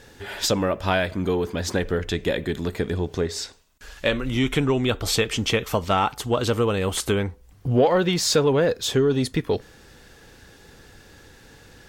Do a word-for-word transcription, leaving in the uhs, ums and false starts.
somewhere up high I can go with my sniper to get a good look at the whole place. Um, you can roll me a perception check for that. What is everyone else doing? What are these silhouettes? Who are these people?